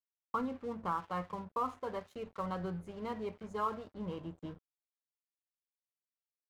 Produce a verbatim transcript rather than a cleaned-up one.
Ogni puntata è composta da circa una dozzina di episodi inediti.